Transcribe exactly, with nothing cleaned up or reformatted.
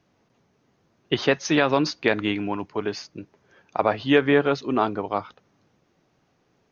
Ich hetze ja sonst gern gegen Monopolisten, aber hier wäre es unangebracht.